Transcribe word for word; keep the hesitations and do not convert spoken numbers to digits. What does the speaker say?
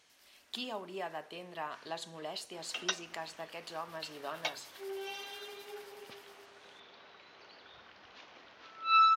Qui hauria d'atendre les molèsties físiques d'aquests homes i dones?